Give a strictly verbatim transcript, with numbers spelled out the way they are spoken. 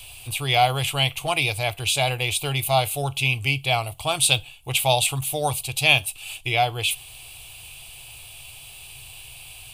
And three Irish ranked twentieth after Saturday's thirty-five fourteen beatdown of Clemson, which falls from fourth to tenth. The Irish